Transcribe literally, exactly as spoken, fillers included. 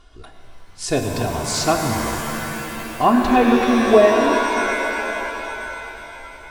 said Adela suddenly. "Aren't I looking well?"